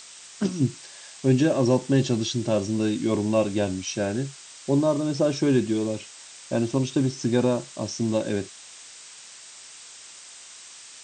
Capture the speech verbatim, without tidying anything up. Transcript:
Önce azaltmaya çalışın tarzında yorumlar gelmiş yani. Onlar da mesela şöyle diyorlar. Yani sonuçta bir sigara aslında evet